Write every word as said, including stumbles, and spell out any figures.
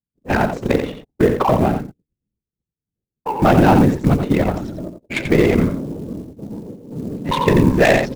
Herzlich willkommen. Mein Name ist Matthias Schwem. Ich bin selbst